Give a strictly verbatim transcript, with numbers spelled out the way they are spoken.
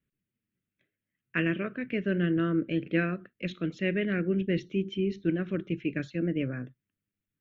A la roca que dóna nom el lloc es conserven alguns vestigis d'una fortificació medieval.